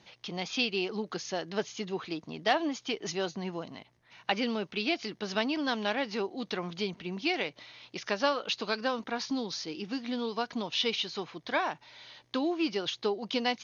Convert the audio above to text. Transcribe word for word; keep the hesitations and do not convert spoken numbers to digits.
киносерии Лукаса двадцатидвухлетней давности «Звездные войны». Один мой приятель позвонил нам на радио утром в день премьеры и сказал, что когда он проснулся и выглянул в окно в шесть часов утра, то увидел, что у кинотеатра